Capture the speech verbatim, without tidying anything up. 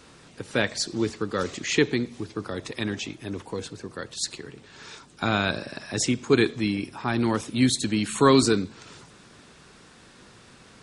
effects with regard to shipping, with regard to energy, and, of course, with regard to security. Uh, as he put it, the High North used to be frozen